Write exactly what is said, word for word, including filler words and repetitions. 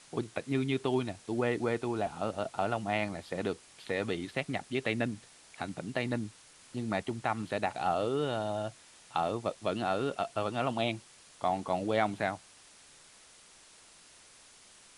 Ủa, t như như tui nè, tui quê quê tui là ở ở ở Long An là sẽ được sẽ bị sáp nhập với Tây Ninh, thành tỉnh Tây Ninh, nhưng mà trung tâm sẽ đặt ở, ơ, ở v vẫn ở ở vẫn ở Long An, còn còn quê ông sao?